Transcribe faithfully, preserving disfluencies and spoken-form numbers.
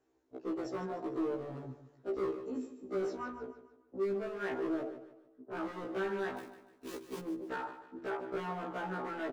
Okay, there's one more video. Okay, this there's one woman right with a uh, with a bun right, in dark dark brown one, bun not one right.